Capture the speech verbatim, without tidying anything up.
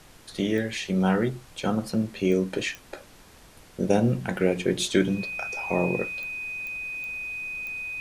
The next year she married Jonathan Peale Bishop, then a graduate student at Harvard.